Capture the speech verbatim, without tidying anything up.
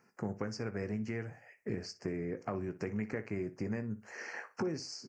como pueden ser Behringer, este, Audio-Técnica, que tienen pues